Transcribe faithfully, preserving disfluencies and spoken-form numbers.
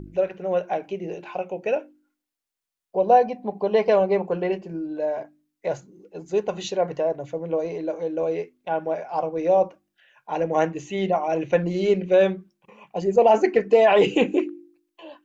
لدرجة إن هو أكيد اتحركوا وكده. والله جيت من الكلية كده وأنا جاي من الكلية لقيت ال- يص- الزيطة في الشارع بتاعنا، فاهم اللي هو إيه، اللي هو اللي هو إيه يعني مه- عربيات على مهندسين على الفنيين، فاهم، عشان يصلح السلك بتاعي.